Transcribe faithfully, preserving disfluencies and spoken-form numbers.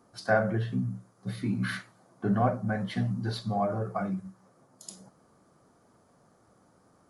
establishing the fief, do not mention the smaller island.